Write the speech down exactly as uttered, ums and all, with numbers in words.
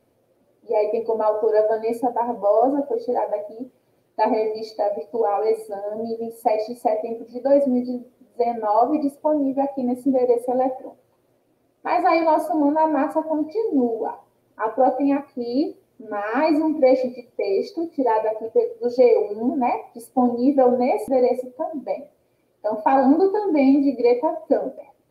E aí tem como autora Vanessa Barbosa, foi tirada aqui da revista virtual Exame, vinte e sete de setembro de dois mil e dezenove, disponível aqui nesse endereço eletrônico. Mas aí o nosso Mão na Massa continua. A Pro tem aqui mais um trecho de texto, tirado aqui do G um, né? Disponível nesse endereço também. Então, falando também de Greta Thunberg.